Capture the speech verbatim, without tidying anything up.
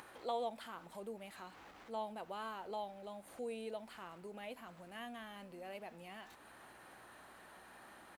เราลองถามเขาดูไหมคะลองแบบว่าลองลองคุยลองถามดูไหมถามหัวหน้างานหรืออะไรแบบนี้